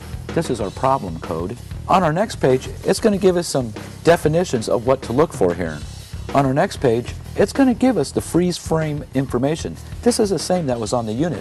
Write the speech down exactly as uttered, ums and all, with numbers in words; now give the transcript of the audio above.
This is our problem code. On our next page, it's going to give us some definitions of what to look for here. On our next page, it's going to give us the freeze frame information. This is the same that was on the unit.